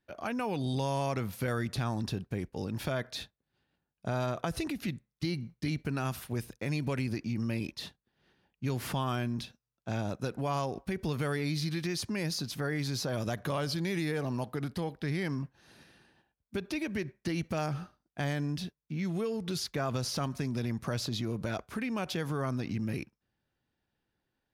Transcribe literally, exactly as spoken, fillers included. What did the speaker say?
I know a lot of very talented people. In fact, uh, I think if you dig deep enough with anybody that you meet, you'll find uh, that while people are very easy to dismiss, it's very easy to say, oh, that guy's an idiot, I'm not going to talk to him. But dig a bit deeper and you will discover something that impresses you about pretty much everyone that you meet.